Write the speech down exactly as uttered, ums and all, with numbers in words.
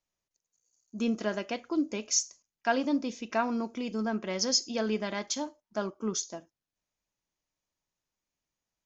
Dintre d'aquest context, cal identificar un nucli dur d'empreses i el lideratge del clúster.